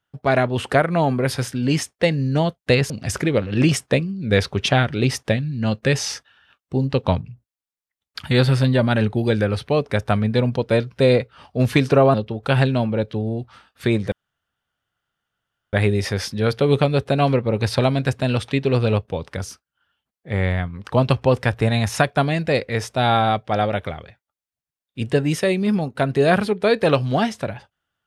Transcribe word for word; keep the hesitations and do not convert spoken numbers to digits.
para buscar nombres es listen notes. Escríbelo, listen, de escuchar, listen notes punto com. Ellos hacen llamar el Google de los podcasts. También tiene un potente, un filtro abajo. Cuando tú buscas el nombre, tú filtras y dices, yo estoy buscando este nombre, pero que solamente está en los títulos de los podcasts. Eh, ¿Cuántos podcasts tienen exactamente esta palabra clave? Y te dice ahí mismo cantidad de resultados y te los muestras.